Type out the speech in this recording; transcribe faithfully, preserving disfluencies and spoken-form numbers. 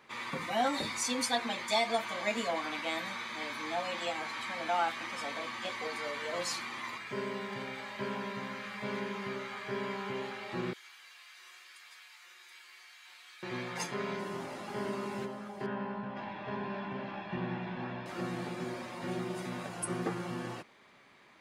Well, it seems like my dad left the radio on again. I have no idea how to turn it off because I don't get those radios.